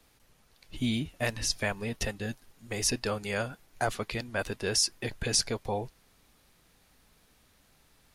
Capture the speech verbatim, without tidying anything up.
He and his family attended Macedonia African Methodist Episcopal.